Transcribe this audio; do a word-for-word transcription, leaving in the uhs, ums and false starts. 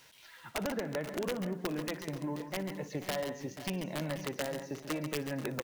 Other than that, oral mucolytics include N-acetylcysteine. N-acetylcysteine present in the